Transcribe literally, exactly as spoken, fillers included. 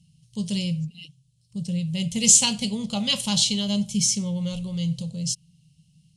Potrebbe, potrebbe. È interessante, comunque a me affascina tantissimo come argomento questo.